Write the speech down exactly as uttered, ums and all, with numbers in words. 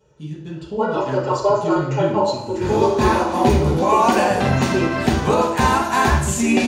He had been told that there was to do news of the boat out on the water, boat out at sea.